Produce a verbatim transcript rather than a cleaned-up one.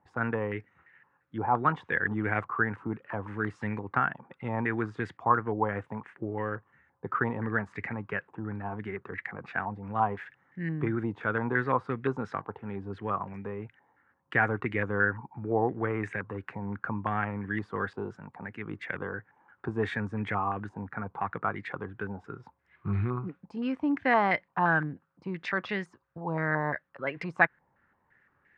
Sunday, you have lunch there, and you have Korean food every single time. And it was just part of a way, I think, for the Korean immigrants to kind of get through and navigate their kind of challenging life, mm. be with each other. And there's also business opportunities as well when they gather together, more ways that they can combine resources and kind of give each other positions and jobs and kind of talk about each other's businesses. Mm-hmm. Do you think that, um, do churches where, like, do sec-